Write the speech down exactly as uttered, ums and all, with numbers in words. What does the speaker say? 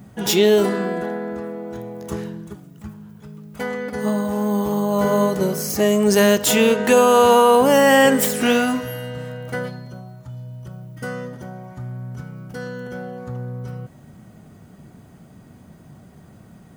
June. All the things that you're going through,